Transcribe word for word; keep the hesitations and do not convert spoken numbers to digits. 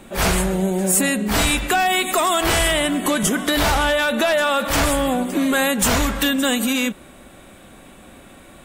सिद्दीक़े कौनैन को झुटलाया गया क्यों, मैं झूठ नहीं